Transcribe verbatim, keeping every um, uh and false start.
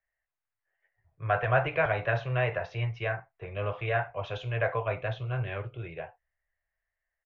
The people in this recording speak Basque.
Matematika gaitasuna eta zientzia, teknologia, osasunerako gaitasuna neurtu dira.